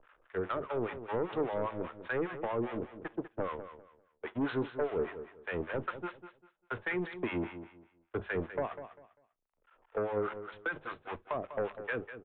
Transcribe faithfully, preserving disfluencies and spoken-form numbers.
It not only flows along with the same volume of pitch tone, but uses always the same emphasis, the same speed, the same plot, or dispenses with plot altogether.